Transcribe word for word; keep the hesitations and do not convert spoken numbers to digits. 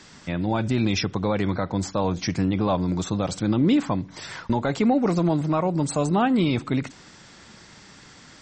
Ну, отдельно еще поговорим, как он стал чуть ли не главным государственным мифом. Но каким образом он в народном сознании, в коллективе